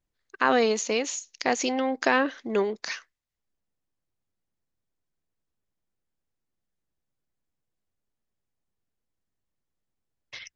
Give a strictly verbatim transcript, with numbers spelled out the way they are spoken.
A veces, casi nunca, nunca.